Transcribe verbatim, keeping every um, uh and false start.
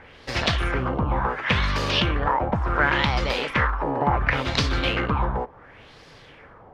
She likes Fridays, bad company.